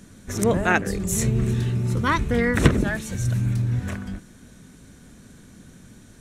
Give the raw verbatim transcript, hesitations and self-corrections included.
Volt batteries. So that there is our system.